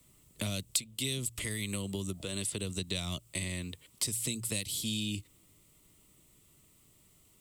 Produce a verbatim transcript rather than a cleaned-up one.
uh, to give Perry Noble the benefit of the doubt and to think that he